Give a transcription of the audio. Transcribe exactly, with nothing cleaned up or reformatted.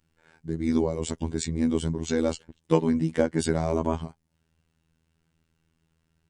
Debido a los acontecimientos en Bruselas, todo indica que será a la baja.